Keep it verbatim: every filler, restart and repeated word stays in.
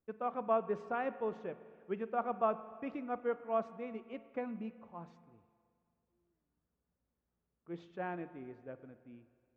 You talk about discipleship, when you talk about picking up your cross daily, it can be costly. Christianity is definitely